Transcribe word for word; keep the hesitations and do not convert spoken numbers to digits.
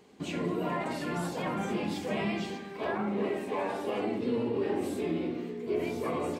True life is something strange. Come with us and you will see. This is